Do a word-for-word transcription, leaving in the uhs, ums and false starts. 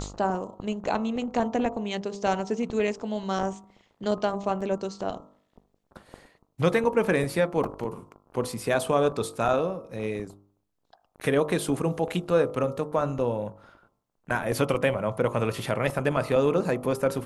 tostado. Me enc- a mí me encanta la comida tostada. No sé si tú eres como más no tan fan de lo tostado. No tengo preferencia por, por, por si sea suave o tostado. Eh, creo que sufro un poquito de pronto cuando... Nah, es otro tema, ¿no? Pero cuando los chicharrones están demasiado duros, ahí puedo estar